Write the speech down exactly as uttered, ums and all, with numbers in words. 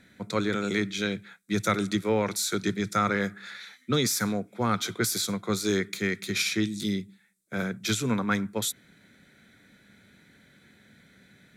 togliere la legge, vietare il divorzio, di vietare... Noi siamo qua, cioè queste sono cose che, che scegli. Eh, Gesù non ha mai imposto